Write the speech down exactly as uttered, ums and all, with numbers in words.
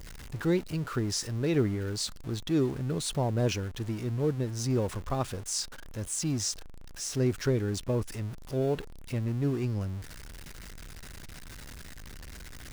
The great increase in later years was due in no small measure to the inordinate zeal for profits that seized slave traders both in Old and in New England.